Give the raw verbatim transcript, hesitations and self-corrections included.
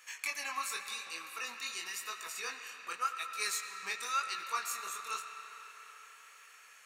¿Qué tenemos aquí enfrente? Y en esta ocasión, bueno, aquí es un método el cual si nosotros